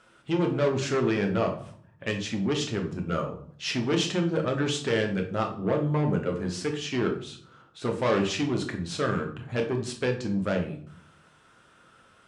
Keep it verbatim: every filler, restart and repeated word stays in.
He would know surely enough, and she wished him to know. She wished him to understand that not one moment of his six years, so far as she was concerned, had been spent in vain.